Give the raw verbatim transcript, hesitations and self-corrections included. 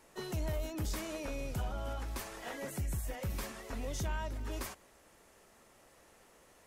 اللي هيمشي اه انا سي السيد مش عاجبك